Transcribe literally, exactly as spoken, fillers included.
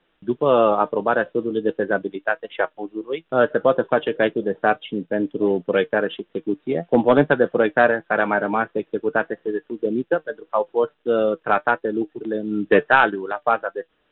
După aprobarea studiului de fezabilitate și a fuzului, se poate face caietul de sarcini pentru proiectare și execuție. Componenta de proiectare care a mai rămas executată este destul de mică, pentru că au fost tratate lucrurile în detaliu la faza de